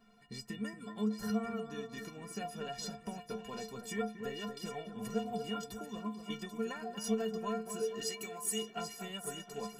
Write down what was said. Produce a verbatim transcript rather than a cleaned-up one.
J'étais même en train de, de commencer à faire la charpente pour la toiture, d'ailleurs qui rend vraiment bien je trouve, hein. Et donc là, sur la droite, j'ai commencé à faire les toits.